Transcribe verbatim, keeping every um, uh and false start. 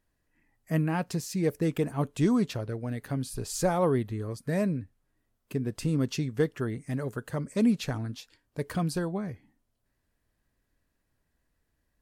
and not to see if they can outdo each other when it comes to salary deals. Then can the team achieve victory and overcome any challenge that comes their way.